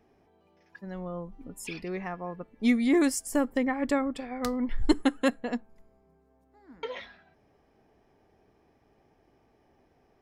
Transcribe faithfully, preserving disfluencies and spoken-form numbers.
And then we'll, let's see, do we have all the- You used something I don't own!